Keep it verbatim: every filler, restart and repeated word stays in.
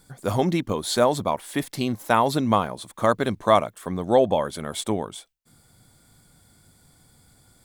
The Home Depot sells about fifteen thousand miles of carpet and product from the roll bars in our stores.